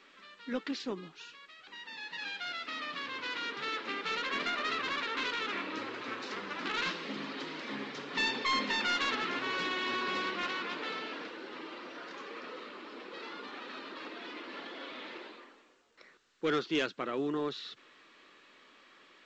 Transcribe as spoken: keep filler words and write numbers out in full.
lo que somos. Buenos días para unos,